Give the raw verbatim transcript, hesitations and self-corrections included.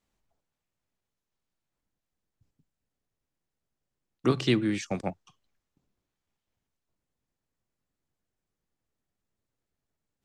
Ok, oui, oui, je comprends.